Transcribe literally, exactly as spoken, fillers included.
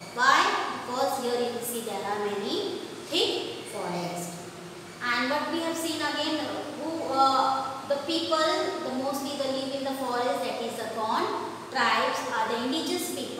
Why? Because here you see there are many thick forests. And what we have seen again, who uh, the people, the mostly they live in the forest, that is the Gond tribes, are the indigenous people.